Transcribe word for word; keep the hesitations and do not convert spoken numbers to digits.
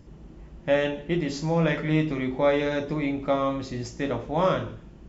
and IT is more likely to require two incomes instead of one